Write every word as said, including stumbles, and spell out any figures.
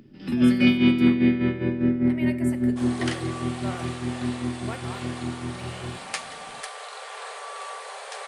I mean, I guess I could Google it, but why not?